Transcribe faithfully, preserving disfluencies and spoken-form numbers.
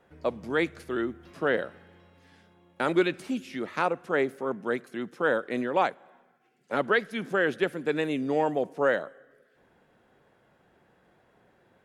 a breakthrough prayer. I'm going to teach you how to pray for a breakthrough prayer in your life. Now, breakthrough prayer is different than any normal prayer.